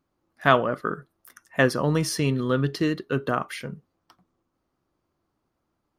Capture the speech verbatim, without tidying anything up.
However, has only seen limited adoption.